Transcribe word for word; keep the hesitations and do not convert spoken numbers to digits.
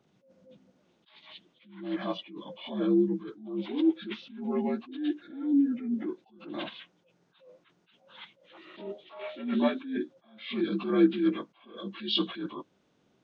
You may have to apply a little bit more glue if you were like me and you didn't do it quick enough. And it might be actually a good idea to put a piece of paper